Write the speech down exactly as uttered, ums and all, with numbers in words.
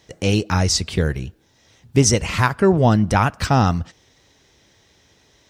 A I security. Visit hacker one dot com.